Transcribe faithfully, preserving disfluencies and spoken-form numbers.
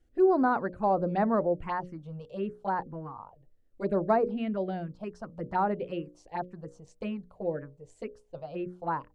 Who will not recall the memorable passage in the A-flat Ballade, where the right hand alone takes up the dotted eighths after the sustained chord of the sixth of A-flat?